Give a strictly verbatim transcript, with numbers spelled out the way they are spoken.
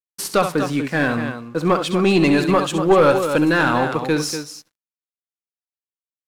stuff as you can, as much meaning, as much worth for now, because